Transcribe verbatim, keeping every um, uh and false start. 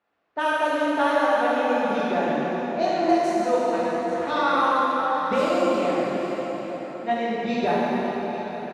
Tatanim tayo at maninindigan. And let's look at how Daniel nanindigan